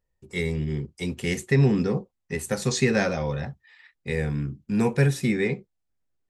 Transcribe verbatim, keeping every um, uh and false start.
en, en que este mundo, esta sociedad ahora, eh, no percibe